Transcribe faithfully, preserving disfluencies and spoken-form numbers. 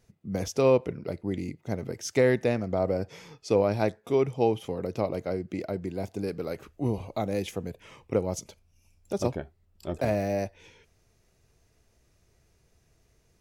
messed up and like really kind of like scared them and blah blah. So I had good hopes for it. I thought like I'd be I'd be left a little bit like ooh, on edge from it, but I wasn't. That's okay. all. Okay. Uh,